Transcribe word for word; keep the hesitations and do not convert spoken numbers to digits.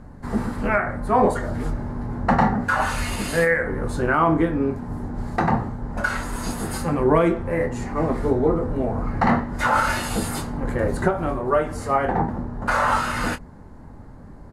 Alright, it's almost got it. There we go. See, now I'm getting on the right edge. I'm going to go a little bit more. Okay, it's cutting on the right side.